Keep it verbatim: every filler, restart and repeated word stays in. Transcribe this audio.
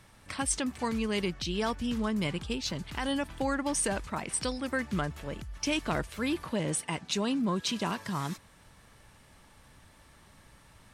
custom-formulated G L P one medication at an affordable set price delivered monthly. Take our free quiz at join mochi dot com